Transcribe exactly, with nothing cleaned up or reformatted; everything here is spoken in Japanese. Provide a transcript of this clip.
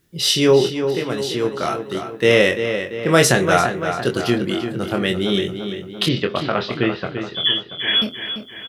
しよう、テーマにしようかって言って、で、舞さんがちょっと準備のために記事とか探してくれてたんですよ。